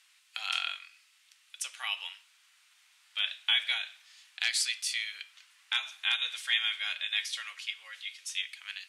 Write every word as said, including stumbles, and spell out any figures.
um, it's a problem. But I've got actually two out out of the frame. I've got an external keyboard. You can see it coming in